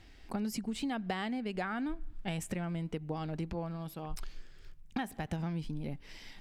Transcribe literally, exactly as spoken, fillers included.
Quando si cucina bene vegano è estremamente buono, tipo non lo so. Aspetta, fammi finire.